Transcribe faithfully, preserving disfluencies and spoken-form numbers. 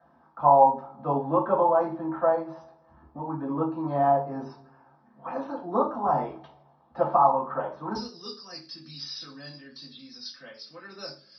called The Look of a Life in Christ. What we've been looking at is, what does it look like to follow Christ? What does it look like to be surrendered to Jesus Christ? What are the